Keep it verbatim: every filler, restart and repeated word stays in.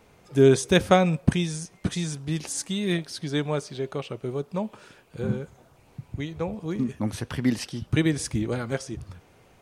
de Stéphane Przybylski. Excusez-moi si j'écorche un peu votre nom. Euh, oui, non, oui. Donc c'est Przybylski. Przybylski, voilà, merci.